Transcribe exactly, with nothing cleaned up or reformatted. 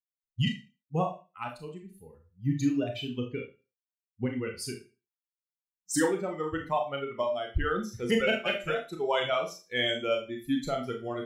You well, I've told you before. You do actually look good when you wear the suit. It's the only time I've ever been complimented about my appearance has been at my trip to the White House, and uh, the few times I've worn it